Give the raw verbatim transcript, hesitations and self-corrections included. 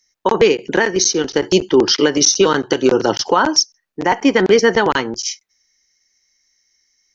o bé reedicions de títols l'edició anterior dels quals dati de més de deu anys.